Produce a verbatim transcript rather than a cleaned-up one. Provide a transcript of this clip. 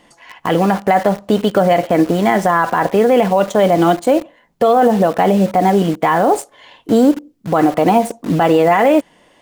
Algunos platos típicos de Argentina, ya a partir de las ocho de la noche, todos los locales están habilitados y, bueno, tenés variedades